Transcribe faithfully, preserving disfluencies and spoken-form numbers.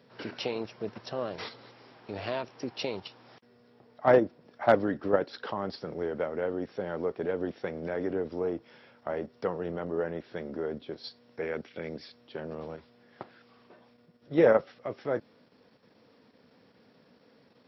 to change with the times. You have to change. I have regrets constantly about everything. I look at everything negatively. I don't remember anything good, just bad things generally. Yeah, if, if I